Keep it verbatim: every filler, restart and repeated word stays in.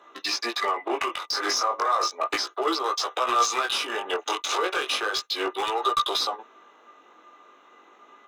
действительно будут целесообразно использоваться по назначению. Вот в этой части много кто сомневается.